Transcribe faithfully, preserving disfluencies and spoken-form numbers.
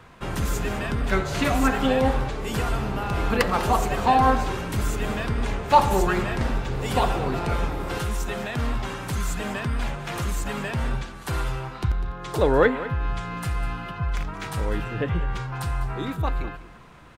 Go sit on my floor, put it in my fucking car. Fuck Rory. Fuck Rory's go. Hello, Rory. How are you today? Are you fucking